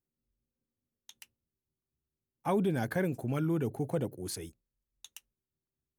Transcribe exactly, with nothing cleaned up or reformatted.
Audu na karin kumallo da koko da ƙosai.